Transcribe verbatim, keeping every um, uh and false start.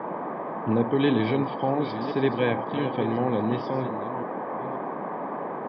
On appelait les jeunes franges, célébrèrent triomphalement la naissance